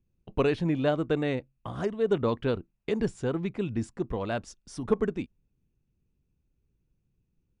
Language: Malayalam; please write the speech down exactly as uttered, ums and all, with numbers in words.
ഓപ്പറേഷൻ ഇല്ലാതെ തന്നെ ആയുർവേദ ഡോക്ടർ എന്റെ സെർവിക്കൽ ഡിസ്ക് പ്രോലാപ്സ് സുഖപ്പെടുത്തി.